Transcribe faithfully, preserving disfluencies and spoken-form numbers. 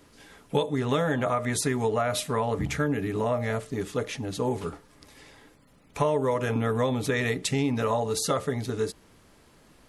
What we learned, obviously, will last for all of eternity, long after the affliction is over. Paul wrote in Romans eight eighteen that all the sufferings of this